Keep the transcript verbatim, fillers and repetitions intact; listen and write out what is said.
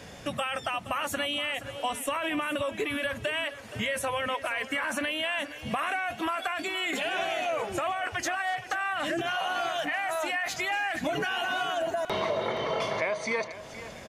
Card का पास नहीं है और स्वाभिमान को गिरवी रखते हैं, ये सवर्णों का इतिहास नहीं है। भारत माता की सवर्ण पिछड़ा एकता, एस सी एस टी